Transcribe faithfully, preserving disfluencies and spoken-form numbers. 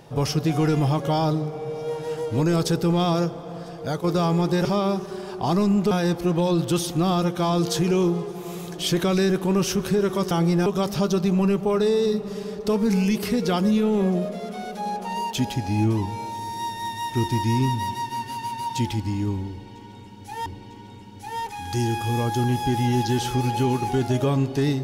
বসতি গড়ে মহাকাল মনে আছে তোমার? একদা আমাদের হা আনন্দায় প্রবল জ্যোৎস্নার কাল ছিল। সেকালের কোনো সুখের কথা আঙিনা গাথা যদি মনে পড়ে তবে লিখে জানিও, চিঠি দিও, প্রতিদিন চিঠি দিও। দীর্ঘ রজনী পেরিয়ে যে সূর্য উঠবে দিগন্তে,